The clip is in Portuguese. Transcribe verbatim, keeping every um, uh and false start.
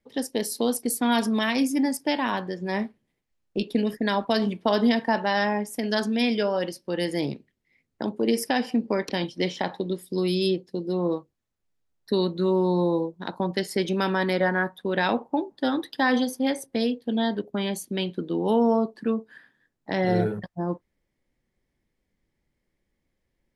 outras pessoas que são as mais inesperadas, né? E que no final podem, podem acabar sendo as melhores, por exemplo. Então, por isso que eu acho importante deixar tudo fluir, tudo, tudo acontecer de uma maneira natural, contanto que haja esse respeito, né, do conhecimento do outro. É, É,